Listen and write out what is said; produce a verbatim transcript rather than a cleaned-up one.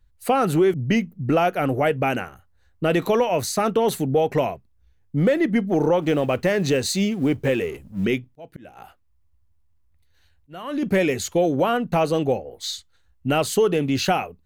Fans wave big black and white banner. Now the color of Santos Football Club. Many people rock the number ten jersey wey Pele make popular. Now only Pele score one thousand goals. Now so them they shout,